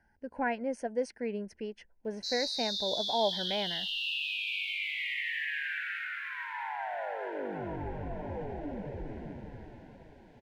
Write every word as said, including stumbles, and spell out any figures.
The quietness of this greeting speech was a fair sample of all her manner.